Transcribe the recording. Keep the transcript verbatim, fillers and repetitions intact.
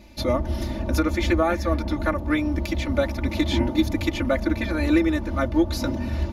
So, and so officially I wanted to kind of bring the kitchen back to the kitchen, mm-hmm. to give the kitchen back to the kitchen. I eliminated my books and